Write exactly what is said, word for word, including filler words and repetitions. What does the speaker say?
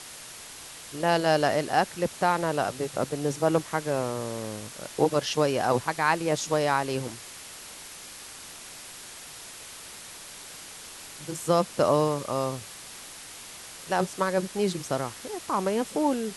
لا لا لا، الاكل بتاعنا لا بيبقى بالنسبه لهم حاجه اوفر شويه او حاجه عاليه شويه عليهم. بالظبط اه اه. لا بس ما عجبتنيش بصراحه، هي طعميه فول.